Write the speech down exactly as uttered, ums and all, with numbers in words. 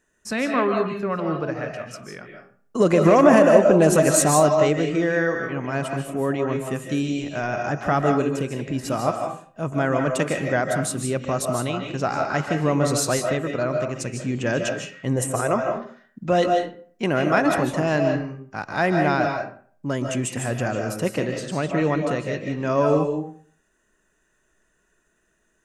Same, or will you be throwing a little bit of hedge on Sevilla? Look, if Roma had opened as like a solid favorite here, you know, minus one forty, one fifty, uh, I probably would have taken a piece off of my Roma ticket and grabbed some Sevilla plus money, because I, I think Roma's a slight favorite, but I don't think it's like a huge edge in this final. But, you know, at minus one ten, I'm not laying juice to hedge out of this ticket. It's a twenty-three to one ticket. You know